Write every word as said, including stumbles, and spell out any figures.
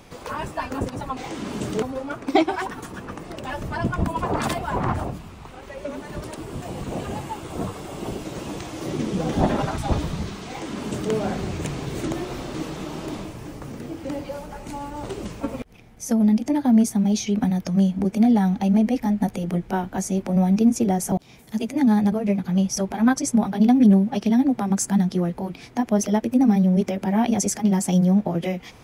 Astaga, masih bisa ngomong rumah. Parang parang kamu mau makan kayu ah. So, nandito na kami sa My Shrimp Anatomy. Buti na lang ay may vacant na table pa kasi punuan din sila sa... At ito na nga, nag-order na kami. So, para ma-access mo ang kanilang menu ay kailangan mo pa mag-scan ng Q R code. Tapos, lalapit din naman yung waiter para i-assist kanila sa inyong order.